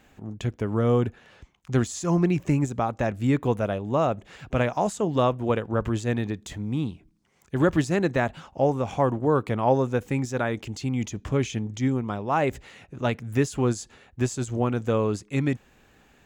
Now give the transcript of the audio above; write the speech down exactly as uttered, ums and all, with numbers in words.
took the road. There's so many things about that vehicle that I loved, but I also loved what it represented to me. It represented that all of the hard work and all of the things that I continue to push and do in my life, like this was, this is one of those images